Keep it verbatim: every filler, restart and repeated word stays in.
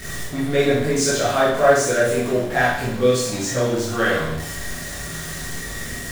We've made him pay such a high price that I think old Pat can boast he's held his ground.